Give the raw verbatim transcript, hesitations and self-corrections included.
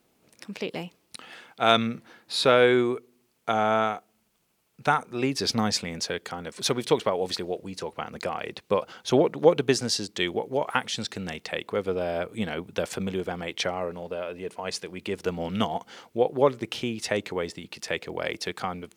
Completely. Um, so uh, that leads us nicely into kind of, so we've talked about obviously what we talk about in the guide, but so what what do businesses do? What what actions can they take, whether they're, you know, they're familiar with M H R and all the, the advice that we give them or not? What what are the key takeaways that you could take away to kind of